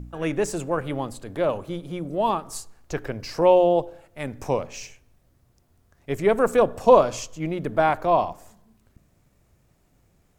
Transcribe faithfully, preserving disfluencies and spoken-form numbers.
This is where he wants to go. He, he wants to control and push. If you ever feel pushed, you need to back off.